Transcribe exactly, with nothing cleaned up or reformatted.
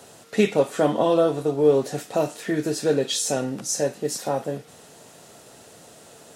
People from all over the world have passed through this village, son, said his father.